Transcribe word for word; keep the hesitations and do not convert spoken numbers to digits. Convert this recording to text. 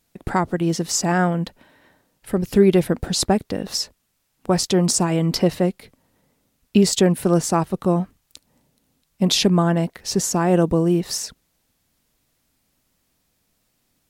properties of sound from three different perspectives: Western scientific, Eastern philosophical, and shamanic societal beliefs.